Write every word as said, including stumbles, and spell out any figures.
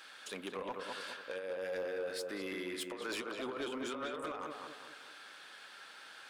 στην Κύπρο, ε, στις πρώτες δύο κατηγορίες νομίζω είναι εύκολα.